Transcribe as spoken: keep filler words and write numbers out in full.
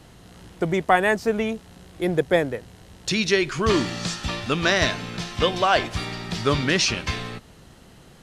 to be financially independent. T J Cruz, the man, the life, the mission.